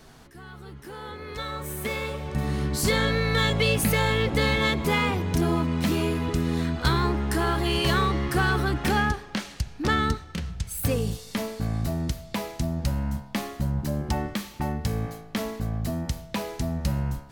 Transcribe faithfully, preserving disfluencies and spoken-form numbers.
Je m'habille seule de la tête aux pieds, encore et encore recommencer.